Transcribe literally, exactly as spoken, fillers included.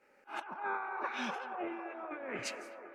I love it!